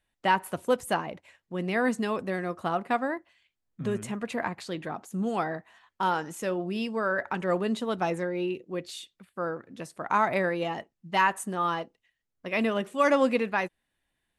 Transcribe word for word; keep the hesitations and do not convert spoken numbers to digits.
That's the flip side. When there is no, there are no cloud cover, the mm-hmm. temperature actually drops more. Um, so we were under a wind chill advisory, which for just for our area, that's not like, I know like Florida will get advised